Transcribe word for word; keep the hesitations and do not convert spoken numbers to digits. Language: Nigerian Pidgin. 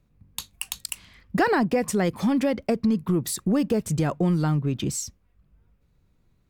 Ghana get like one hundred ethnic groups wey get their own languages.